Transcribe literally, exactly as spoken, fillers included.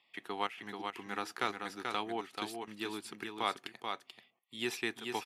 вашими глупыми рассказами до того, что с ним делаются припадки. Если это